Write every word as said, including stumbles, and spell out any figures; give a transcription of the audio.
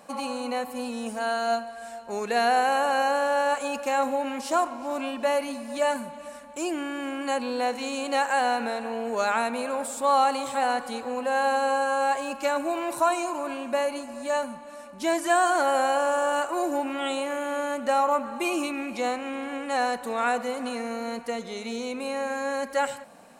خالدين فيها أولئك هم شر البرية إن الذين آمنوا وعملوا الصالحات أولئك هم خير البرية جزاؤهم عند ربهم جنات عدن تجري من تحت